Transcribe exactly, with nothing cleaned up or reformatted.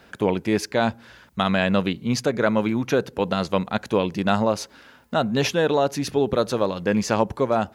Aktuality bodka es ká. Máme aj nový Instagramový účet pod názvom Aktuality na hlas. Na dnešnej relácii spolupracovala Denisa Hopková.